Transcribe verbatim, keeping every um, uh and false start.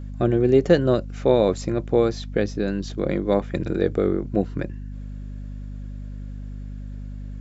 On a related note, four of Singapore's presidents were involved in the Labour Movement.